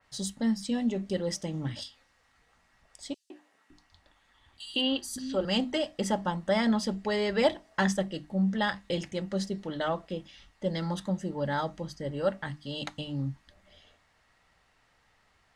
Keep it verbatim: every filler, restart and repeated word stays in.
suspensión, yo quiero esta imagen, ¿sí? Y solamente esa pantalla no se puede ver hasta que cumpla el tiempo estipulado que tenemos configurado posterior aquí en,